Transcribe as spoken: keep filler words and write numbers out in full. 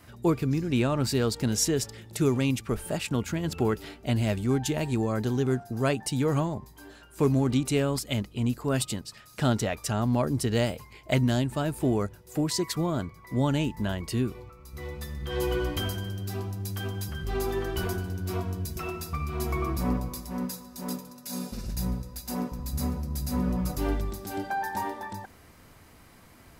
Or Community Auto Sales can assist to arrange professional transport and have your Jaguar delivered right to your home. For more details and any questions, contact Tom Martin today at nine five four, four six one, one eight nine two.